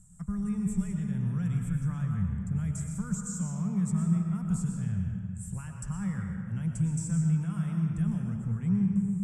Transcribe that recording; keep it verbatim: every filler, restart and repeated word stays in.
Properly inflated and ready for driving. Tonight's first song is on the opposite end. Flat Tire, a nineteen seventy-nine demo recording